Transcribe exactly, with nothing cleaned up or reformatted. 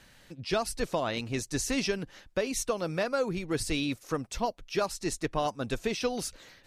justifying his decision based on a memo he received from top Justice Department officials